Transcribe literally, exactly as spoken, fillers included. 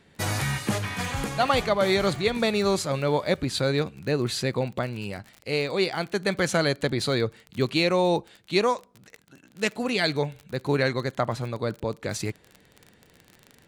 Damas y caballeros, bienvenidos a un nuevo episodio de Dulce Compañía. Eh, oye, antes de empezar este episodio, yo quiero, quiero descubrir algo, descubrir algo que está pasando con el podcast. Y